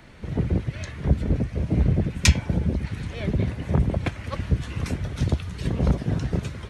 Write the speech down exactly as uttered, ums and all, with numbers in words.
Ayan.